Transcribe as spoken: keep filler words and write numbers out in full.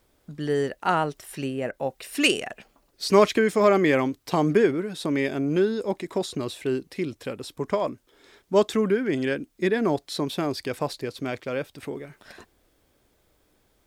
blir allt fler och fler. Snart ska vi få höra mer om Tambur som är en ny och kostnadsfri tillträdesportal. Vad tror du, Ingrid? Är det något som svenska fastighetsmäklare efterfrågar?